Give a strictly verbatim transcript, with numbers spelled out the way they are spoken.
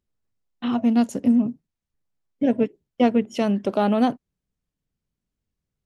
あ、ベナツ、うん。ヤグヤグちゃんとか、あの、な